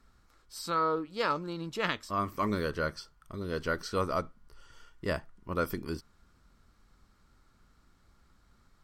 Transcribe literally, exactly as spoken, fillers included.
So, yeah, I'm leaning Jags. I'm, I'm going to go Jags. I'm going to go Jags. So I, I, yeah, I don't think there's...